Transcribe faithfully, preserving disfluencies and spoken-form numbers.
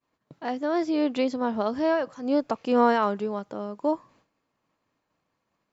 I've never seen you drink so much water okay lor you continue talking lor then I'll drink water go